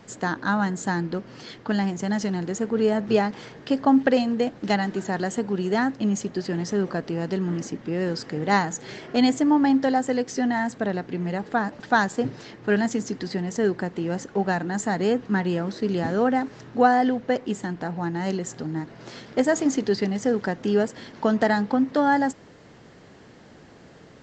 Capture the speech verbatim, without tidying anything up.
está avanzando con la Agencia Nacional de Seguridad Vial, que comprende garantizar la seguridad en instituciones educativas del municipio de Dos Quebradas. En este momento, las seleccionadas para la primera fa- fase fueron las instituciones educativas Hogar Nazaret, María Auxiliadora, Guadalupe y Santa Juana del Estonar. Esas instituciones educativas contarán con todas las